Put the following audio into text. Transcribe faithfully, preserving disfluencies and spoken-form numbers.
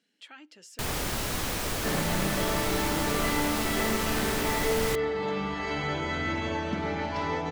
Try to search.